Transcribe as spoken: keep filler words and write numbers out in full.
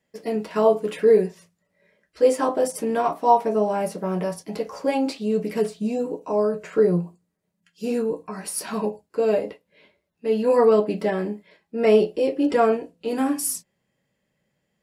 and tell the truth. Please help us to not fall for the lies around us and to cling to you because you are true. You are so good. May your will be done. May it be done in us